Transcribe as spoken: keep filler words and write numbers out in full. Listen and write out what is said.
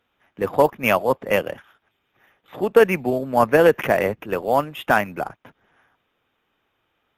לחוק ניירות ערך. זכות הדיבור מועברת כעת לרון שטיינבלט.